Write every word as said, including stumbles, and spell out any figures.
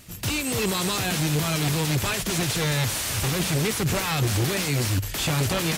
mult mamaia din Vara lui două mii paisprezece avem și mister Probs, Waves și Antonia